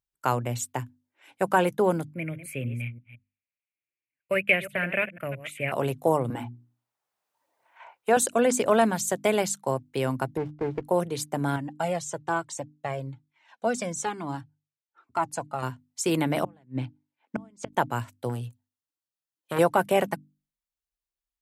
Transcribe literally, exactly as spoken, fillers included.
rakkaudesta, joka oli tuonut minut sinne. Oikeastaan rakkauksia oli kolme. Jos olisi olemassa teleskooppi, jonka pystyisi kohdistamaan ajassa taaksepäin, voisin sanoa, katsokaa, siinä me olemme. Noin se tapahtui. Ja joka kerta